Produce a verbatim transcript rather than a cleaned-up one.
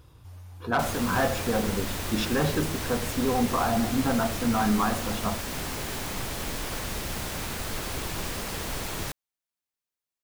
Platz im Halbschwergewicht, die schlechteste Platzierung bei einer internationalen Meisterschaft.